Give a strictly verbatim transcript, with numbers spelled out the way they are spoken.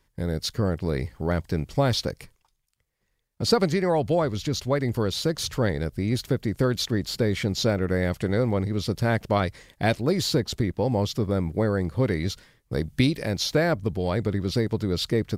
and it's currently wrapped in plastic. A seventeen-year-old boy was just waiting for a six train at the East fifty-third Street station Saturday afternoon when he was attacked by at least six people, most of them wearing hoodies. They beat and stabbed the boy, but he was able to escape to